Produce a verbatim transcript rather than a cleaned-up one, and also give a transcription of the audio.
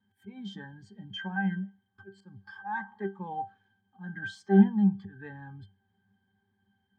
Ephesians and try and put some practical understanding to them